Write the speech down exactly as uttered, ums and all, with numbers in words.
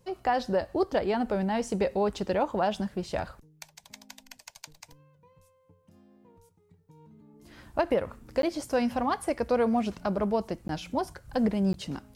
Каждое утро я напоминаю себе о четырех важных вещах. Во-первых, количество информации, которую может обработать наш мозг, ограничено.